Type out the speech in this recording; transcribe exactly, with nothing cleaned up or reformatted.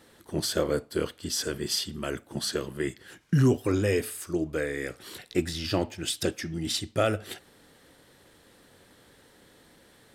Conservateur qui savait si mal conserver, hurlait Flaubert, exigeant une statue municipale